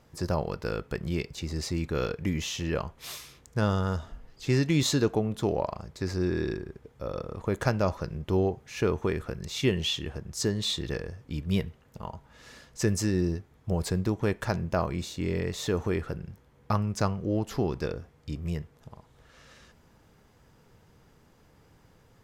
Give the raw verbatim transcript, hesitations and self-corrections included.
知道我的本业其实是一个律师啊。那其实律师的工作啊，就是呃会看到很多社会很现实、很真实的一面啊，甚至某程度会看到一些社会很肮脏龌龊的一面啊。